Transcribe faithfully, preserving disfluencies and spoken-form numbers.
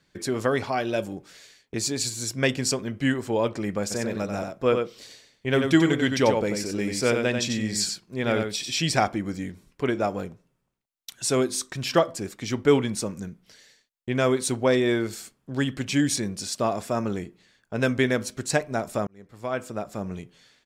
to a very high level. It's just, it's just making something beautiful ugly by saying it like that. But, but you know, you know doing, doing a good, good job, basically. basically. So, so then she's, you know, you know, she's happy with you. Put it that way. So it's constructive because you're building something. You know, it's a way of reproducing to start a family and then being able to protect that family and provide for that family.